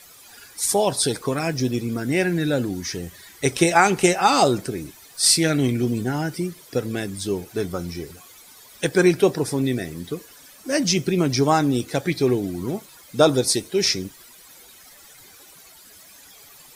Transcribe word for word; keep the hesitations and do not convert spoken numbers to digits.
forza e il coraggio di rimanere nella luce e che anche altri siano illuminati per mezzo del Vangelo. E per il tuo approfondimento, leggi prima Giovanni capitolo uno, dal versetto cinque.